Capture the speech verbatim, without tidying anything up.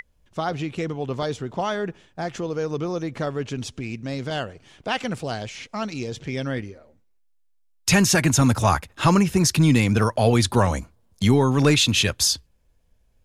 five G capable device required. Actual availability, coverage, and speed may vary. Back in a flash on E S P N Radio. Ten seconds on the clock. How many things can you name that are always growing? Your relationships,